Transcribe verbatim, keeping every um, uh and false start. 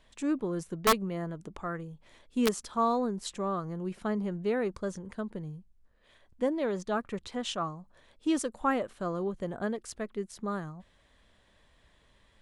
Struble is the big man of the party. He is tall and strong, and we find him very pleasant company. Then there is Doctor Teschall. He is a quiet fellow with an unexpected smile.